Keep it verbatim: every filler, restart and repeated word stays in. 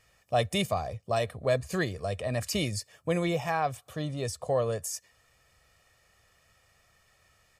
like DeFi, like Web three, like N F Ts, when we have previous correlates